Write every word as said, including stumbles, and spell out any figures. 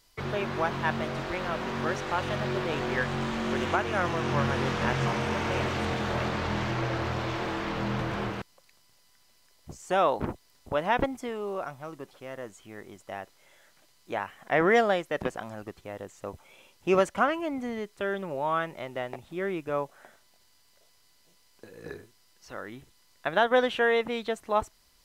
Replay what happened to bring out the first caution of the day here for the Body Armor four hundred at Ultimate Layer. So, what happened to Angel Gutierrez here is that, yeah, I realized that was Angel Gutierrez. So, he was coming into the turn one, and then here you go. Uh, sorry. I'm not really sure if he just lost